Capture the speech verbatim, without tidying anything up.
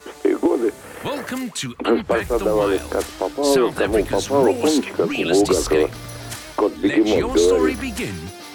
годы паспорта давались как попало, кому попало. Помните, как у Булгакова кот-бегемот говорит?